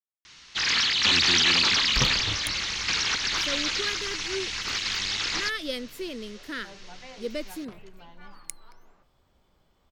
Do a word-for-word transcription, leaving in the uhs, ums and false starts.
So you could have na yɛnte ne nka yɛbɛti no